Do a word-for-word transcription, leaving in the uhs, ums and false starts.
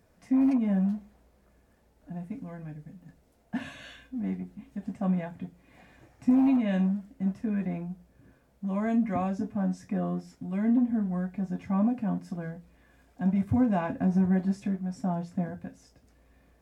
tuning in, and I think Lauren might have written it. Maybe. You have to tell me after. Tuning in, intuiting, Lauren draws upon skills learned in her work as a trauma counselor, and before that as a registered massage therapist.